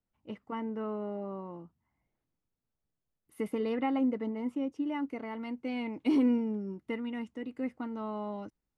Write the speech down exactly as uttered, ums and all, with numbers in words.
Es cuando se celebra la independencia de Chile, aunque realmente en, en términos históricos es cuando